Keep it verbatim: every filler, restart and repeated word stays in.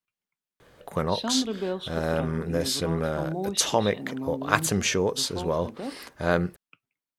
Equinox. Um, there's some uh, atomic or atom shorts as well. Um,